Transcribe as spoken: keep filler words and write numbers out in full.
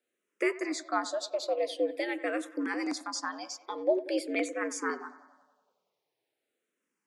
Té tres cossos que sobresurten a cadascuna de les façanes amb un pis més d'alçada.